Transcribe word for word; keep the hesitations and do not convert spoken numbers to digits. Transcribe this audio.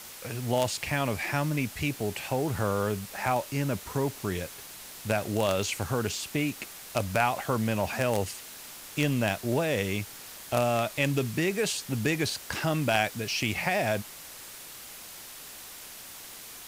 lost count of how many people told her how inappropriate that was for her to speak about her mental health in that way. Uh, and the biggest, the biggest comeback that she had